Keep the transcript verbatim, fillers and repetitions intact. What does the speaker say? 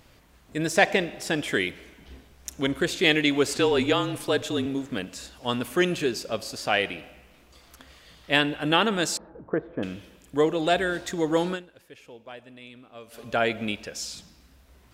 In the second century, when Christianity was still a young fledgling movement on the fringes of society, an anonymous Christian wrote a letter to a Roman official by the name of Diognetus.